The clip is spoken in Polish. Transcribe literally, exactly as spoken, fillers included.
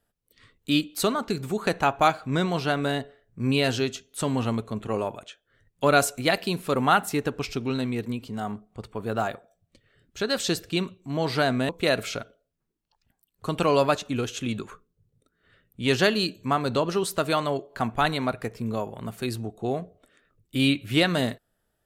I co na tych dwóch etapach my możemy mierzyć, co możemy kontrolować oraz jakie informacje te poszczególne mierniki nam podpowiadają. Przede wszystkim możemy, po pierwsze, kontrolować ilość leadów. Jeżeli mamy dobrze ustawioną kampanię marketingową na Facebooku i wiemy,